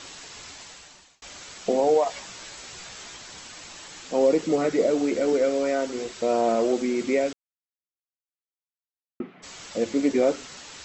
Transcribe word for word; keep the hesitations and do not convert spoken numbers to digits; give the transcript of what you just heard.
وهو هو رتمه هادي قوي قوي قوي يعني، فهو بي- بيعزف في فيديوهات